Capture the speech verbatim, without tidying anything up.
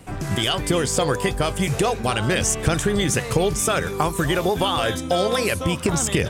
The outdoor summer kickoff you don't want to miss. Country music, cold cider, unforgettable vibes, only at Beacon Skiff.